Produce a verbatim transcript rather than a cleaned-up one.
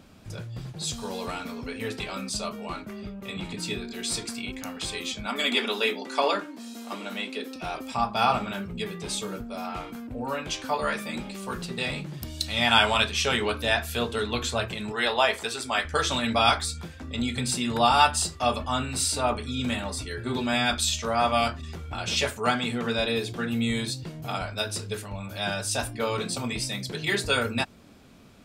To scroll around a little bit. Here's the unsub one, and you can see that there's sixty-eight conversation. I'm going to give it a label color. I'm going to make it uh, pop out. I'm going to give it this sort of uh, orange color, I think, for today. And I wanted to show you what that filter looks like in real life. This is my personal inbox, and you can see lots of unsub emails here. Google Maps, Strava, uh, Chef Remy, whoever that is, Brittany Muse, uh, that's a different one, uh, Seth Godin, and some of these things. But here's the